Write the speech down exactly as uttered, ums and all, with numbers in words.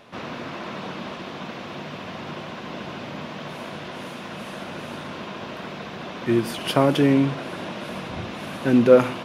It's charging, and uh,